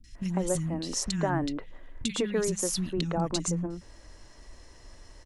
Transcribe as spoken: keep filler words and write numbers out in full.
I listened, stunned, to Teresa's sweet dogmatism.